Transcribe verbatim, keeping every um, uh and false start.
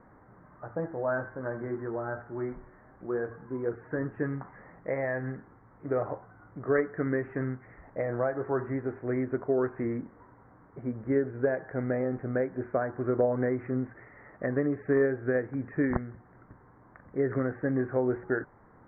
I think the last thing I gave you last week with the ascension and the Great Commission, and right before Jesus leaves, of course, he he gives that command to make disciples of all nations, and then he says that he too is going to send his Holy Spirit.